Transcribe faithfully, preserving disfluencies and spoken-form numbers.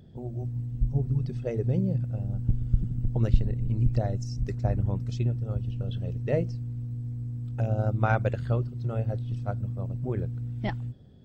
Hoe, hoe, hoe, hoe tevreden ben je? Uh, omdat je in die tijd de kleine hond casino toernooitjes wel eens redelijk deed. Uh, maar bij de grotere toernooien had je het vaak nog wel wat moeilijk. Ja.